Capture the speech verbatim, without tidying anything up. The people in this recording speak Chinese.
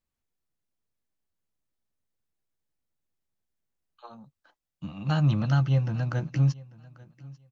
嗯，嗯那你们那边的那个冰